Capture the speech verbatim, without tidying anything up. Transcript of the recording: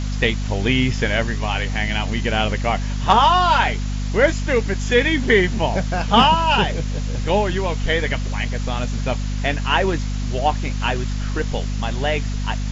state police and everybody hanging out. We get out of the car. Hi! We're stupid city people. Hi! Like, oh, are you okay? They got blankets on us and stuff. And I was walking. I was crippled. My legs... I,